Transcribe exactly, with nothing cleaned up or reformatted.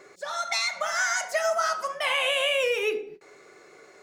So bad, what you want from me?